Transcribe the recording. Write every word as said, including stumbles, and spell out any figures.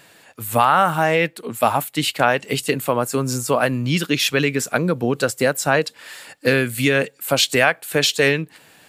Wahrheit und Wahrhaftigkeit, echte Informationen sind so ein niedrigschwelliges Angebot, dass derzeit äh, wir verstärkt feststellen,